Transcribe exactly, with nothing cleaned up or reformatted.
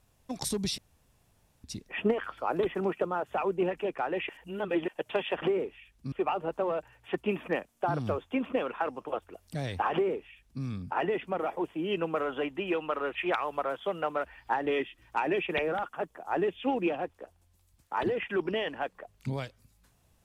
ينقصوا باش شنو يقص؟ علاش المجتمع السعودي هكاك؟ علاش النماذج تفشخ ليش؟ في بعضها توا ستين سنه، تعرف توا ستين سنه والحرب متواصله. علاش؟ مم. علاش مره حوثيين ومره زيديه ومره شيعه ومره سنه ومره علاش؟ علاش العراق هكا؟ علاش سوريا هكا؟ علاش لبنان هكا؟